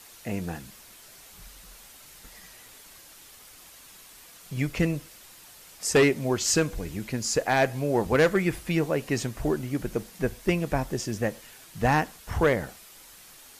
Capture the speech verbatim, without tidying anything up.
Amen. You can say it more simply. You can add more. Whatever you feel like is important to you. But the, the thing about this is that that prayer